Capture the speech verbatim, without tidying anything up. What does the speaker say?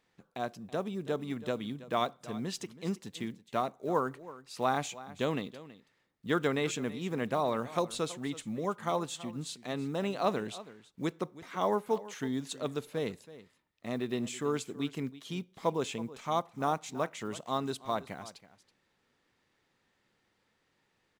at w w w dot thomistic institute dot org slash donate. Your donation of even a dollar helps us reach more college students and many others with the powerful truths of the faith, and it ensures that we can keep publishing top-notch lectures on this podcast.